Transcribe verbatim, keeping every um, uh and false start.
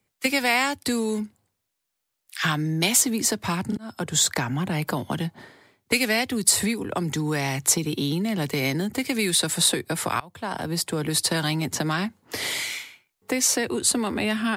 Det kan være, at du har massevis af partnere, og du skammer dig ikke over det. Det kan være, at du er i tvivl, om du er til det ene eller det andet. Det kan vi jo så forsøge at få afklaret, hvis du har lyst til at ringe ind til mig. Det ser ud som om, at jeg har